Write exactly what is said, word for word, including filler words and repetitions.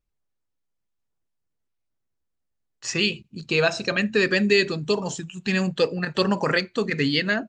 Sí, y que básicamente depende de tu entorno. Si tú tienes un, to- un entorno correcto que te llena,